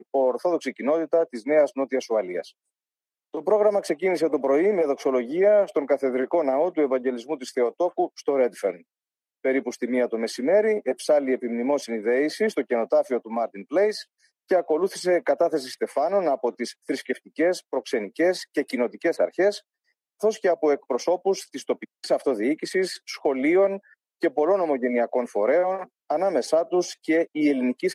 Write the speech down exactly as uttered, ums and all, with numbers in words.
ορθόδοξη κοινότητα της Νέας Νότιας Ουαλίας. Το πρόγραμμα ξεκίνησε το πρωί με δοξολογία στον Καθεδρικό Ναό του Ευαγγελισμού της Θεοτόκου στο Ρέντφερν. Περίπου στη μία το μεσημέρι, εψάλλει επιμνημόσυνη δεήση στο κενοτάφιο του Μάρτιν Πλέις και ακολούθησε κατάθεση στεφάνων από τις θρησκευτικές, προξενικές και κοινοτικές αρχές, καθώς και από εκπροσώπους της τοπικής αυτοδιοίκησης, σχολείων και πολλών ομογενειακών φορέων, ανάμεσά τους και η Ελληνική